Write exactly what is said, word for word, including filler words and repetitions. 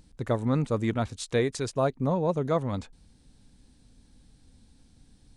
The government of the United States is like no other government.